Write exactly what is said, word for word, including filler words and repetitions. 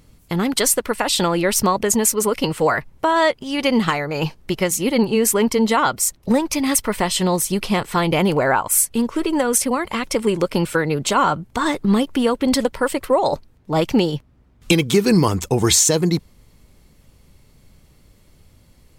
And I'm just the professional your small business was looking for. But you didn't hire me because you didn't use LinkedIn Jobs. LinkedIn has professionals you can't find anywhere else, including those who aren't actively looking for a new job, but might be open to the perfect role, like me. In a given month, over seventy